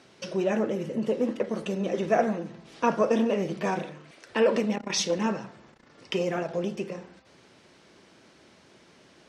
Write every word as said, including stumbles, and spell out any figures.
Cuidaron evidentemente porque me ayudaron a poderme dedicar a lo que me apasionaba, que era la política.